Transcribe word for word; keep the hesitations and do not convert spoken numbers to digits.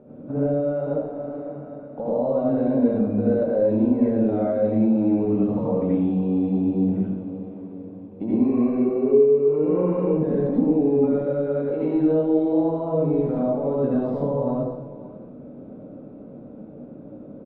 قال نبأني العليم الخبير إن تتوبا إلى الله فقد صغت